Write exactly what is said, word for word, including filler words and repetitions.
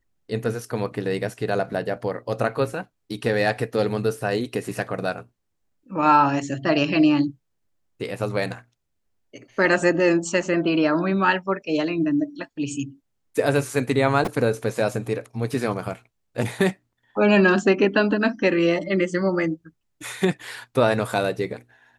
Y entonces como que le digas que ir a la playa por otra cosa y que vea que todo el mundo está ahí y que sí se acordaron. Wow, eso estaría genial. Sí, esa es buena. Pero se, te- se sentiría muy mal porque ella le intenta que la felicite. Sí, o sea, se sentiría mal, pero después se va a sentir muchísimo mejor. Bueno, no sé qué tanto nos querría en ese momento. Toda enojada llega.